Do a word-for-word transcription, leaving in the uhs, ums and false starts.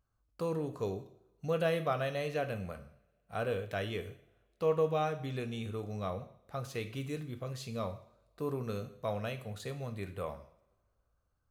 तरुखौ मोदाय बानायनाय जादोंमोन आरो दायो तड'बा बिलोनि रुगुङाव फांसे गिदिर बिफां सिङाव तरुनो बावनाय गंसे मन्दिर दं।